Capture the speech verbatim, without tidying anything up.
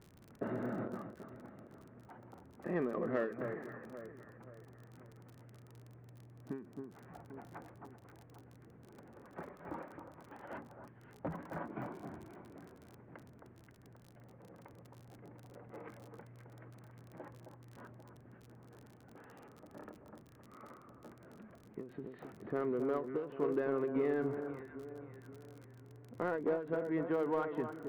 Damn, that would hurt. Guess it's time to melt this one down again. Alright guys, hope you enjoyed watching.